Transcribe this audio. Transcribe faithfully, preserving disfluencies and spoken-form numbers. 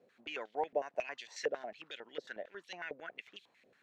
be a robot that I just sit on and he better listen to everything I want. If he